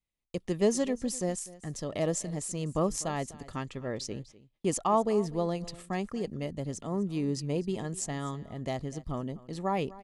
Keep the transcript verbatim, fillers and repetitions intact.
If the visitor persists until Edison has seen both sides of the controversy, he is always willing to frankly admit that his own views may be unsound and that his opponent is right.